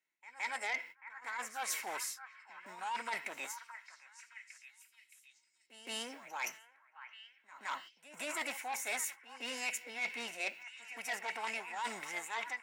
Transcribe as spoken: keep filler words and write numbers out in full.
Another transverse force normal to this P Y. Now, these are the forces P X, P Y, P Z, which has got only one resultant